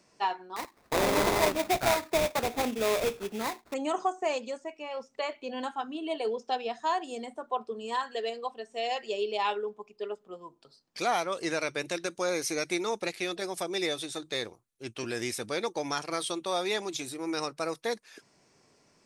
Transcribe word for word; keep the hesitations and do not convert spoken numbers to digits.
¿no? Yo sé que usted, por ejemplo, X, ¿no? Señor José, yo sé que usted tiene una familia, le gusta viajar y en esta oportunidad le vengo a ofrecer y ahí le hablo un poquito de los productos. Claro, y de repente él te puede decir a ti, no, pero es que yo no tengo familia, yo soy soltero. Y tú le dices, bueno, con más razón todavía, muchísimo mejor para usted.